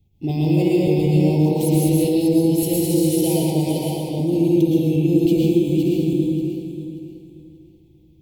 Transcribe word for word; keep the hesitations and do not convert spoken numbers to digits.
ma nwee okpomọkụ sitere n'isi osisi aka nwee ntụrụ n'oke ibu.